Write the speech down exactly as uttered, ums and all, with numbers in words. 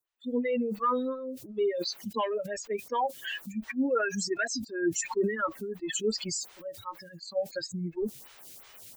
tourner le vin, mais euh, tout en le respectant. Du coup, euh, je sais pas si te, tu connais un peu des choses qui pourraient être intéressantes à ce niveau.